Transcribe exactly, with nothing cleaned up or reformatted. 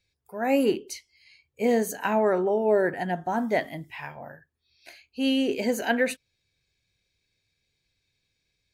Great is our Lord and abundant in power. He, his understanding